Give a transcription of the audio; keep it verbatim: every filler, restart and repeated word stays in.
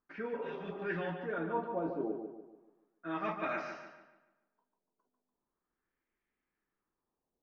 Kyo a représenté un autre oiseau, un rapace.